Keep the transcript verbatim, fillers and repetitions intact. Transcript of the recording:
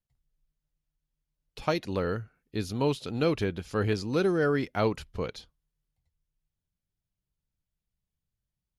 Tytler is most noted for his literary output.